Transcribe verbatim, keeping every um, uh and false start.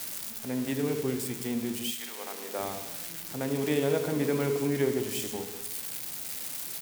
하나님 믿음을 보일 수 있게 인도해 주시기를 원합니다. 하나님 우리의 연약한 믿음을 긍휼히 여겨주시고